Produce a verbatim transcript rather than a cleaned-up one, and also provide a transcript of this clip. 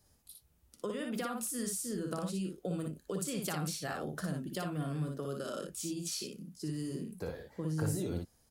我觉得比较自私的东西，我们我自己讲起来，我可能比较没有那么多的激情，就是对，或是可是有